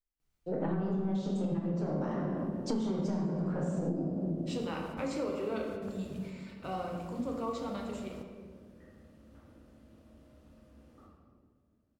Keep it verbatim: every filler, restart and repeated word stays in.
有当那天的事情还没做完，就是这样子不可思议。是的，而且我觉得你，呃，你工作高效呢，就是。